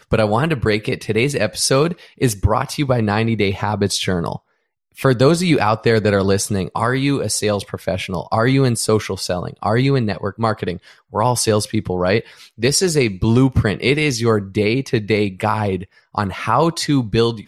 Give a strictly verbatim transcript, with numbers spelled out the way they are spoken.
but I wanted to break it. Today's episode is brought to you by ninety day Habits Journal. For those of you out there that are listening, are you a sales professional? Are you in social selling? Are you in network marketing? We're all salespeople, right? This is a blueprint. It is your day-to-day guide on how to build